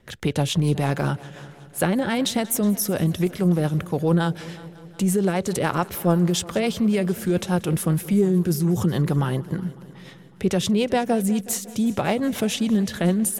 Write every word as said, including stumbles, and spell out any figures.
Peter Schneeberger. Seine Einschätzung zur Entwicklung während Corona, diese leitet er ab von Gesprächen, die er geführt hat und von vielen Besuchen in Gemeinden. Peter Schneeberger sieht die beiden verschiedenen Trends